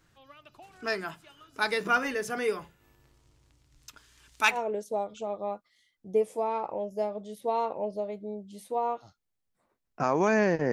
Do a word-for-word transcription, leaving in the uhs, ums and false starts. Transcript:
Venga, para que espabiles, amigo. Pa le soir, genre, des fois onze heures du soir, onze heures trente du soir. Ah ouais.